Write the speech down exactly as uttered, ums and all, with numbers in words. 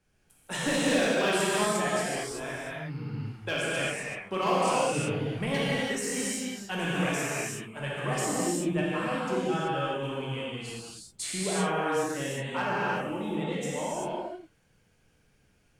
What's the context? There's a text. But also, man, this is an aggressive movie. An aggressive movie that I did not know going in was two hours and, I don't know, forty minutes long?